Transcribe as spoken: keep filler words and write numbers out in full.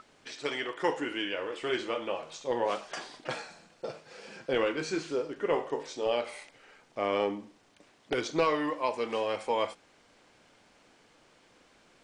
It's turning into a cookery video, it's really about knives. Alright. Anyway, this is the, the good old cook's knife. Um, there's no other knife I